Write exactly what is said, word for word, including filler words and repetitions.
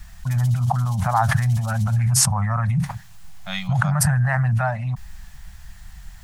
واليومين دول كله طالعه ترند بقى البدله الصغيره دي. ايوه ممكن فهم. مثلا نعمل بقى ايه